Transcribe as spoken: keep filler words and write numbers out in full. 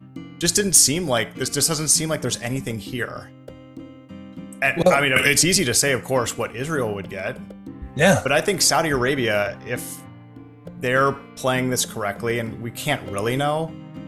Just didn't seem like, this just doesn't seem like there's anything here. And, well, I mean, it's easy to say, of course, what Israel would get. Yeah. But I think Saudi Arabia, if they're playing this correctly, and we can't really know,